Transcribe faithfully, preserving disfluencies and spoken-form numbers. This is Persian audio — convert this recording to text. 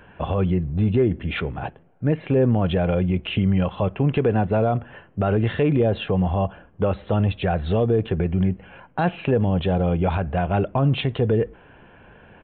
های دیگه پیش اومد، مثل ماجرای کیمیا خاتون که به نظرم برای خیلی از شماها داستانش جذابه که بدونید اصل ماجرا یا حداقل آنچه که به